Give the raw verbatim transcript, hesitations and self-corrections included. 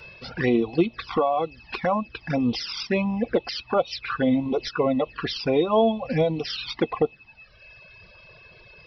a Leapfrog Count and Sing Express train that's going up for sale, and this is just a quick